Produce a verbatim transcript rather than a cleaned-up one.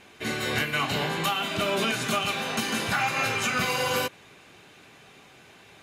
And the home I know is fun.